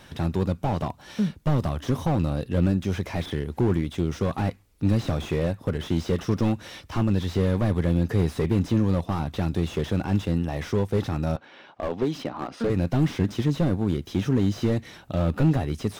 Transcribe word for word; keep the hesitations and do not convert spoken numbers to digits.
非常多的报道，嗯，报道之后呢，人们就是开始顾虑，就是说，哎，你看小学或者是一些初中，他们的这些外部人员可以随便进入的话，这样对学生的安全来说非常的呃危险啊。所以呢，当时其实教育部也提出了一些呃更改的一些措